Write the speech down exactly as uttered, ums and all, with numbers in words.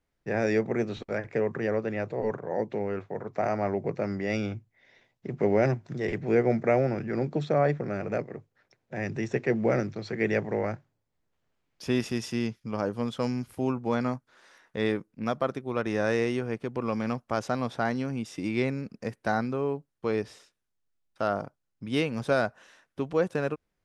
Ya Dios, porque tú sabes que el otro ya lo tenía todo roto, el forro estaba maluco también. Y, y pues bueno, y ahí pude comprar uno. Yo nunca usaba iPhone, la verdad, pero la gente dice que es bueno, entonces quería probar. Sí, sí, sí, los iPhones son full buenos. Eh, una particularidad de ellos es que por lo menos pasan los años y siguen estando, pues, o sea, bien. O sea, tú puedes tener